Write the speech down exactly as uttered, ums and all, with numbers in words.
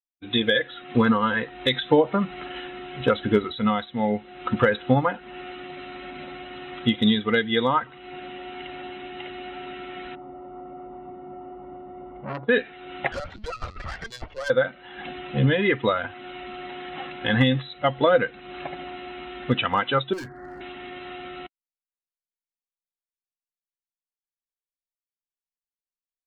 DivX when I export them, just because it's a nice small compressed format. You can use whatever you like. That's it. Play that in Media Player, and hence upload it, which I might just do.